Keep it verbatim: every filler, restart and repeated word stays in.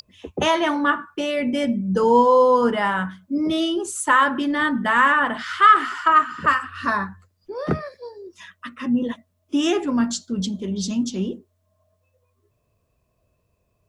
Ela é uma perdedora, nem sabe nadar. Ha, ha, ha, ha. Hum, a Camila teve uma atitude inteligente aí?